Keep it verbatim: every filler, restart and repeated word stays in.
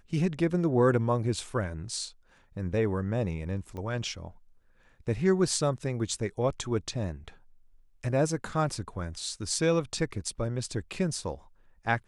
He had given the word among his friends, and they were many and influential, that here was something which they ought to attend, and as a consequence the sale of tickets by Mister Kinsale acted